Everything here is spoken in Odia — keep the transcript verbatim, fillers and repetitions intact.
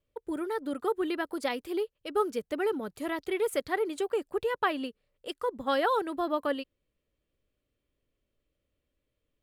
ମୁଁ ପୁରୁଣା ଦୁର୍ଗ ବୁଲିବାକୁ ଯାଇଥିଲି ଏବଂ ଯେତେବେଳେ ମଧ୍ୟରାତ୍ରିରେ ସେଠାରେ ନିଜକୁ ଏକୁଟିଆ ପାଇଲି, ଏକ ଭୟ ଅନୁଭବ କଲି।